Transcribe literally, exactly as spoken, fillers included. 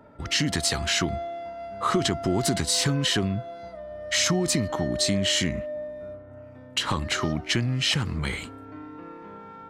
无知的讲述，喝着脖子的枪声，说尽古今事，唱出真善美。